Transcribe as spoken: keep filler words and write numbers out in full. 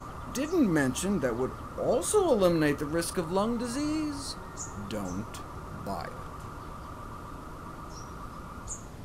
didn't mention that would also eliminate the risk of lung disease? Don't buy it.